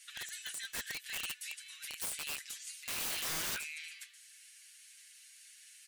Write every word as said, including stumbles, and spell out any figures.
Presentación de Rey Felipe, pobrecito.